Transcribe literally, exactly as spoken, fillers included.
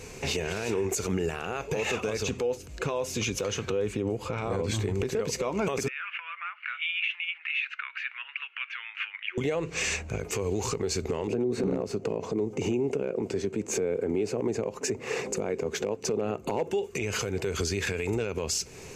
Ja, in unserem Leben. Oder der letzte also, Podcast ist jetzt auch schon drei, vier Wochen her. Ja, das stimmt. Ist etwas gegangen? Also, Julian, er hat vor einer Woche müssen die Mandeln rausnehmen, also die Drachen und die Hinteren. Und das war ein bisschen eine mühsame Sache gewesen, zwei Tage statt zu nehmen. Aber ihr könnt euch sicher erinnern, was